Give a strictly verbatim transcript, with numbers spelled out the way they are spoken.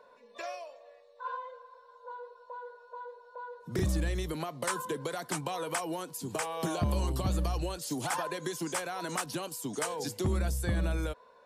Bitch, it ain't even my birthday, but I can ball if I want to. Ball. Pull up on cars if I want to. How about that bitch with that on in my jumpsuit? Go. Just do what I say and I love.